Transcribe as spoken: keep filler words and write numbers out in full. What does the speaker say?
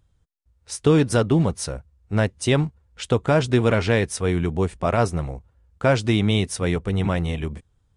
Стоит задуматься над тем, что каждый выражает свою любовь по-разному, каждый имеет свое понимание любви.